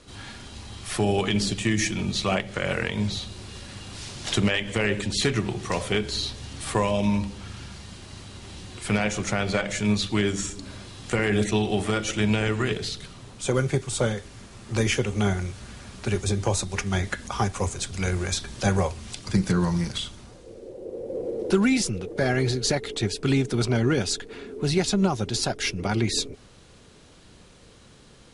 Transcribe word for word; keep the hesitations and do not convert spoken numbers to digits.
for institutions like Barings to make very considerable profits from financial transactions with very little or virtually no risk. So when people say they should have known that it was impossible to make high profits with low risk, they're wrong? I think they're wrong, yes. The reason that Barings executives believed there was no risk was yet another deception by Leeson.